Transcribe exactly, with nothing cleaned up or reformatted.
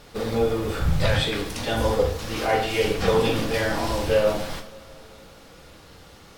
remove, actually demo the, the I G A building there on Odell.